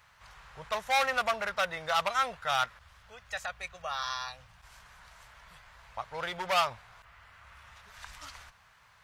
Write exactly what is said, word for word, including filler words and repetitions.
Ku teleponin abang dari tadi, nggak abang angkat. Ku cas H P ku bang. empat puluh ribu bang.